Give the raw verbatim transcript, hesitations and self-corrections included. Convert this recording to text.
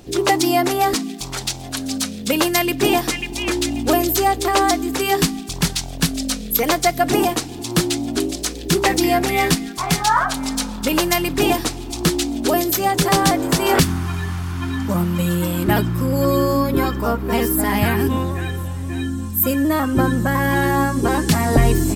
Tabia mia bili nalipia, wenzi atahadithia, sena taka pia. Tabia mia bili nalipia, wenzi atahadithia. Wambie na kunywa kwa pesa yangu, sina mbambamba my life.